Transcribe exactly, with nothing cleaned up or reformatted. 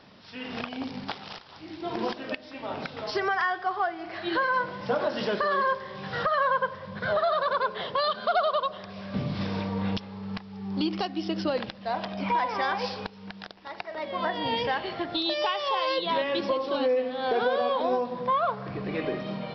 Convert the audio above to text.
Trzy dni i znowu może wytrzymać. Szymon alkoholik. Sam jesteś alkoholik. Litka biseksualistka. I Kasia. Kasia najpoważniejsza. I Kasia i ja biseksualistka. Tego roku. Takie, takie